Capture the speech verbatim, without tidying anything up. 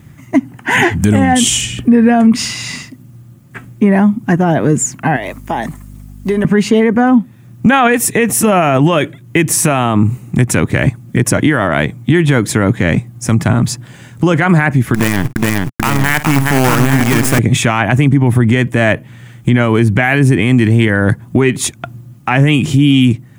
and, you know, I thought it was all right. Fine. Didn't appreciate it, Bo? No, it's it's uh look, it's um it's okay. It's uh, you're all right. Your jokes are okay sometimes. Look, I'm happy for Dan. For Dan. I'm happy for him to get a second shot. I think people forget that, you know, as bad as it ended here, which I think he